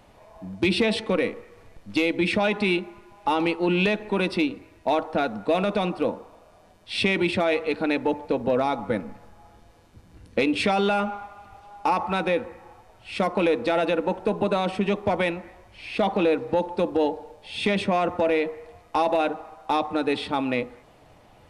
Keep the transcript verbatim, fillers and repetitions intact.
বিশেষ করে যে বিষয়টি আমি উল্লেখ করেছি অর্থাৎ গণতন্ত্র, সে বিষয়ে এখানে বক্তব্য রাখবেন। ইনশাআল্লাহ আপনাদের সকলের যারা যারা বক্তব্য দেওয়ার সুযোগ পাবেন, সকলের বক্তব্য শেষ হওয়ার পরে আবার আপনাদের সামনে